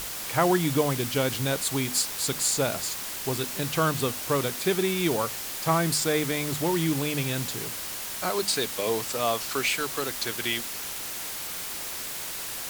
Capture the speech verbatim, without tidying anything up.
How are you going to judge NetSuite's success? Was it in terms of productivity or time savings? What were you leaning into? I would say both. Uh, for sure, productivity.